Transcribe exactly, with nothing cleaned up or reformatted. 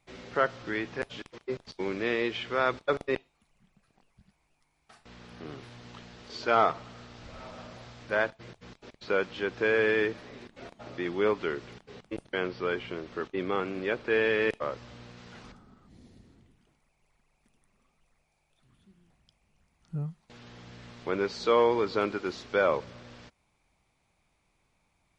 prakritaji suneshva bhave. Sa, that sajjate, bewildered. Translation for bimanyate. Yeah. When the soul is under the spell,